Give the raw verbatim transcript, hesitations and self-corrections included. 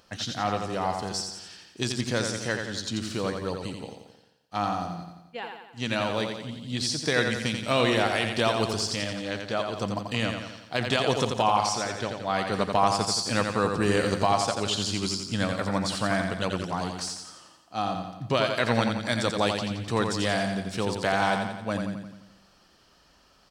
action out of The Office is because the characters do feel like real people. Um, yeah. You know, like you sit there and you think, oh yeah, I've dealt with the Stanley, I've dealt with the, you know, I've dealt with the boss that I don't like, or the boss that's inappropriate, or the boss that wishes he was, you know, everyone's friend but nobody likes. Um, but everyone ends up liking towards the end and feels bad when